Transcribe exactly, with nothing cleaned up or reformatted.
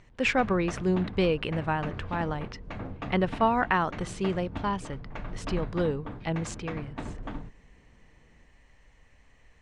The shrubberies loomed big in the violet twilight, and afar out the sea lay placid, steel blue, and mysterious.